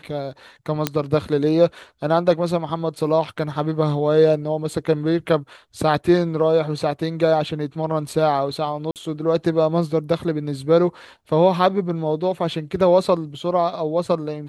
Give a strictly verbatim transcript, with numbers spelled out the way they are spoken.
ك... كمصدر دخل ليا. انا عندك مثلا محمد صلاح كان حبيبها هوايه ان هو مثلا كان بيركب ساعتين رايح وساعتين جاي عشان يتمرن ساعه او ساعه ونص، ودلوقتي بقى مصدر دخل بالنسبه له. فهو حابب الموضوع، فعشان كده وصل بسرعه او وصل